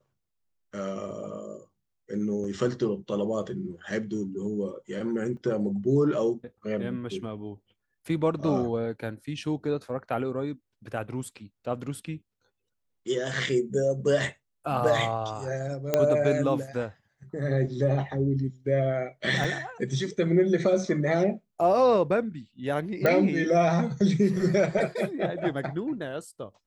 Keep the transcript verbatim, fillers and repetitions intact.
آه انه يفلتروا الطلبات، انه هيبدو اللي هو يا اما انت مقبول او غير يا اما مش مقبول. مقبول. في برضو آه. كان في شو كده اتفرجت عليه قريب بتاع دروسكي، بتاع دروسكي يا اخي ده ضحك ضحك اه يا كود بين لاف مان. ده. لا حول الله. أنا- انت شفت من اللي فاز في النهايه؟ اه بامبي يعني بامبي. ايه لا حول الله. يعني مجنونه يا اسطى.